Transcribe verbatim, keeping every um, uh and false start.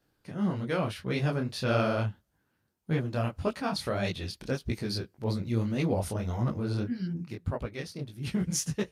Oh my gosh, we haven't uh, we haven't done a podcast for ages, but that's because it wasn't you and me waffling on. It was a mm. get proper guest interview instead.